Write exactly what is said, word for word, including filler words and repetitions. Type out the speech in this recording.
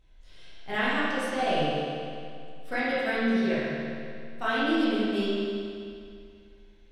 And I have to say, friend to friend here, finding a new name